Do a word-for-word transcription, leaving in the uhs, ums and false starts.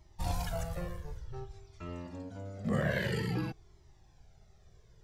Brain.